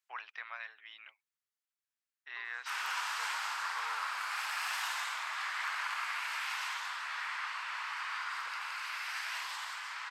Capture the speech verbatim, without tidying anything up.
por el tema del vino. Eh, ha sido una historia un poco...